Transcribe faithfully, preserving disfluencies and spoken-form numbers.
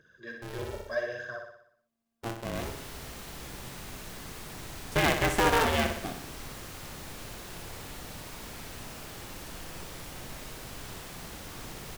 เดี๋ยวเดี๋ยวผมไปเลยครับSehat ke saraya?